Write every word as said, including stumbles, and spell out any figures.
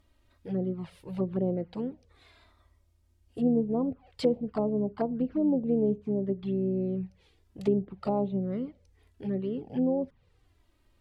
нали, във времето. И не знам, честно казано, как бихме могли наистина да ги да им покажем, нали, но